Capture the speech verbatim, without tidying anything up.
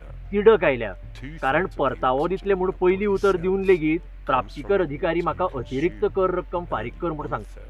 तिडक आयल्या कारण परतावो दितले म्हूण पयलीं उतर दिवन लेगीत प्राप्तीकर अधिकारी म्हाका अतिरिक्त कर रक्कम फारीक कर म्हूण सांगता.